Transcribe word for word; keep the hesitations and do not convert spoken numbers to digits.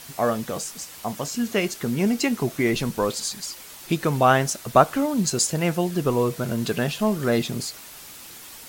around causes and facilitates community and co-creation processes. He combines a background in sustainable development and international relations